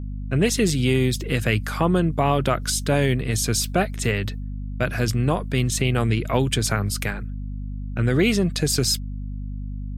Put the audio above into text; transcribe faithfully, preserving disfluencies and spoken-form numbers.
and this is used if a common bile duct stone is suspected but has not been seen on the ultrasound scan. And the reason to suspect